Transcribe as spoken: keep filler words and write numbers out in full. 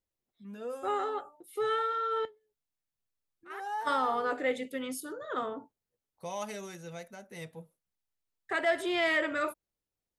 No. Foi. Não. Não, não acredito nisso, não. Corre, Heloísa, vai que dá tempo. Cadê o dinheiro, meu